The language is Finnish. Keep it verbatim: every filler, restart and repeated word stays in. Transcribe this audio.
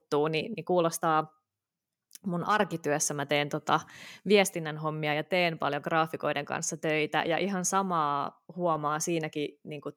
niin, niin kuulostaa mun arkityössä, mä teen tota viestinnän hommia ja teen paljon graafikoiden kanssa töitä, ja ihan samaa huomaa siinäkin niin kuin